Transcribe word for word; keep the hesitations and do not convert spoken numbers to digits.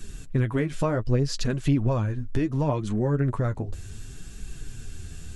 In a great fireplace ten feet wide, big logs roared and crackled.